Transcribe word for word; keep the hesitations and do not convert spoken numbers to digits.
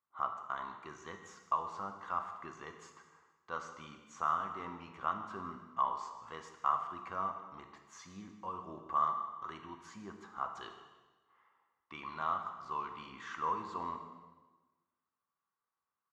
hat ein Gesetz außer Kraft gesetzt, das die Zahl der Migranten aus Westafrika mit Ziel Europa reduziert hatte. Demnach soll die Schleusung